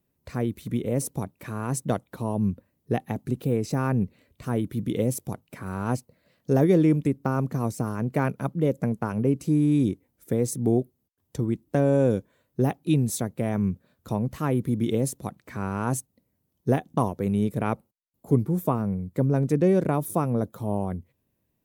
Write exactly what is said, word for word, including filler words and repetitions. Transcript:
ไทย พี บี เอส พอดแคสต์ ดอท คอม และแอปพลิเคชัน Thai พี บี เอส Podcast แล้วอย่าลืมติดตามข่าวสารการอัปเดตต่างๆได้ที่ Facebook Twitter และ Instagram ของ Thai พี บี เอส Podcast และต่อไปนี้ครับคุณผู้ฟังกำลังจะได้รับฟังละคร